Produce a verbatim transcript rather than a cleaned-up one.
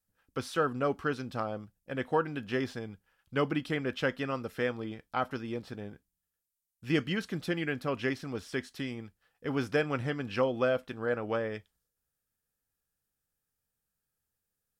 but served no prison time, and according to Jason, nobody came to check in on the family after the incident. The abuse continued until Jason was sixteen. It was then when him and Joel left and ran away.